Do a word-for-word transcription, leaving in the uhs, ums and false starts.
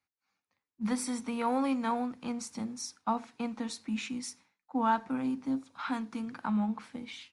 This is the only known instance of interspecies cooperative hunting among fish.